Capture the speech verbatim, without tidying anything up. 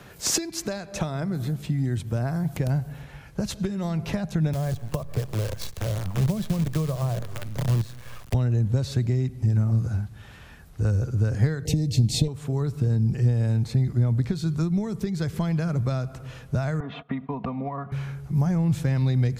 Since that time, it was a few years back, uh, that's been on Catherine and I's bucket list. Uh, we've always wanted to go to Ireland. Always wanted to investigate, you know, the the, the heritage and so forth, and and you know, because the more things I find out about the Irish people, the more my own family makes